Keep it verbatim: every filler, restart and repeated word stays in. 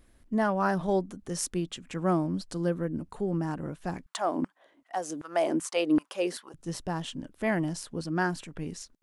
Now I hold that this speech of Jerome's, delivered in a cool matter-of-fact tone, as of a man stating a case with dispassionate fairness, was a masterpiece.